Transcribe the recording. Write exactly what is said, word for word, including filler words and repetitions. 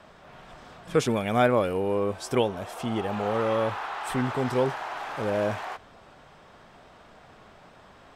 Første omgangen her var jo strålende. Fire mål og full kontroll. Og det